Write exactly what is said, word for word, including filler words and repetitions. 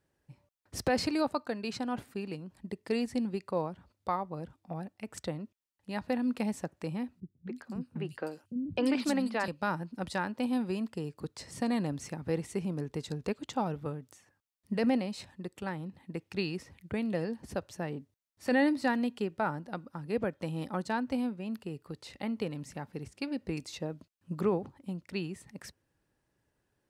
Specially of a condition और feeling decrease in विगोर, power और extent, या फिर हम कह सकते हैं बिकम वीकर। इंग्लिश मीनिंग जानने के बाद अब जानते हैं वेन के कुछ सिनोनिम्स या फिर इससे ही मिलते जुलते कुछ और words. Diminish, decline, decrease, dwindle, subside. Synonyms जानने के बाद अब आगे बढ़ते हैं और जानते हैं वेन के कुछ एंटोनिम्स या फिर इसके विपरीत शब्द। Grow, increase,